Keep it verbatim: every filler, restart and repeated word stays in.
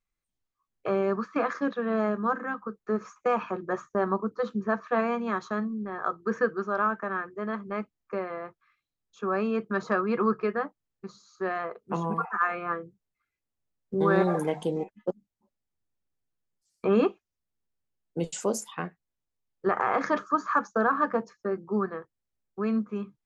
آه، بصي آخر آه، مرة كنت في الساحل، بس ما كنتش مسافرة يعني عشان أتبسط. بصراحة كان عندنا هناك آه، شوية مشاوير وكده. مش آه، مش اه. متعة يعني. وإيه؟ امم لكن مش فسحة. لا، آخر فسحة بصراحة كانت في الجونة. وإنتي؟